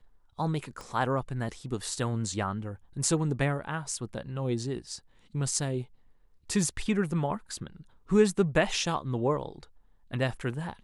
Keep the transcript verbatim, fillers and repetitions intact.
I'll make a clatter up in that heap of stones yonder, and so when the bear asks what that noise is, you must say, 'Tis Peter the marksman, who is the best shot in the world, and after that